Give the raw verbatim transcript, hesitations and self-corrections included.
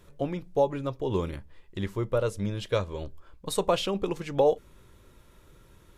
Homem pobre na Polônia, ele foi para as minas de carvão, mas sua paixão pelo futebol